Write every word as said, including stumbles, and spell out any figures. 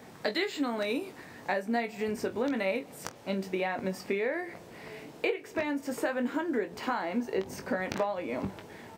Additionally, as nitrogen sublimates into the atmosphere, it expands to seven hundred times its current volume.